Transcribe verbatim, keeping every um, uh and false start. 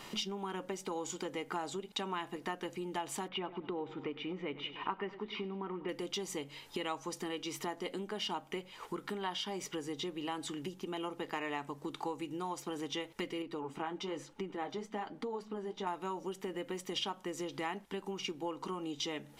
numără peste o sută de cazuri, cea mai afectată fiind Alsacia cu două sute cincizeci. A crescut și numărul de decese. Ieri au fost înregistrate încă șapte, urcând la șaisprezece bilanțul victimelor pe care le-a făcut COVID nouăsprezece pe teritoriul francez. Dintre acestea, douăsprezece aveau vârste de peste șaptezeci de ani, precum și boli cronice.